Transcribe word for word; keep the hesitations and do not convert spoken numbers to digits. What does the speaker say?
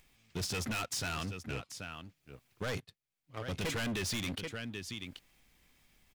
This does not sound. This does not yeah. sound yeah. great. Well, but the trend is eating. The trend is eating.